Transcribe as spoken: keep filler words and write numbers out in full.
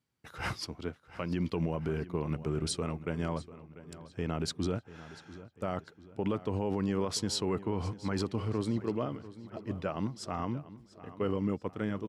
Jako já samozřejmě fandím tomu, aby jako nebyli Rusové na Ukrajině, ale je jiná diskuze. Tak podle toho oni vlastně jsou jako, mají za to hrozný problémy. A i Dan sám jako je velmi opatrný na to,